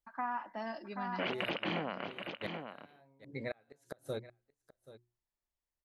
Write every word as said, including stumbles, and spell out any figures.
Kakak, teh gimana? Iya, yang gratis kasus